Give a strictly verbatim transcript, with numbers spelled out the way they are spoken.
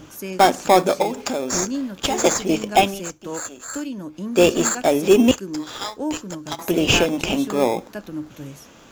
But for the autos, just as with any species, there is a limit to how big the population can grow.